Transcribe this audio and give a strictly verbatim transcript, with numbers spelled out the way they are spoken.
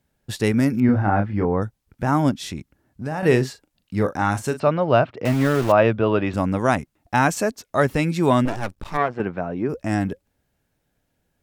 statement, you have your balance sheet. That is your assets on the left and your liabilities on the right. Assets are things you own that have positive value, and